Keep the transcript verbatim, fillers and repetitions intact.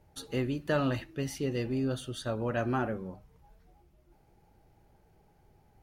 evitan la especie debido a su sabor amargo.